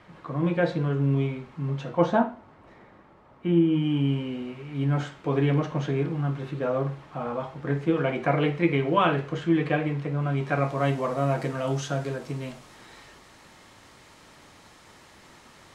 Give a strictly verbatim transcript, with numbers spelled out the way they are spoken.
económica, si no es muy mucha cosa, y, y nos podríamos conseguir un amplificador a bajo precio. La guitarra eléctrica igual, es posible que alguien tenga una guitarra por ahí guardada que no la usa, que la tiene